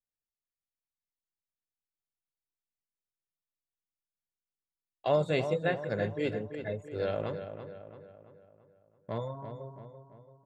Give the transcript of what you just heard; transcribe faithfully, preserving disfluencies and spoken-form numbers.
哦，所以现在可能就已经开始了咯。哦。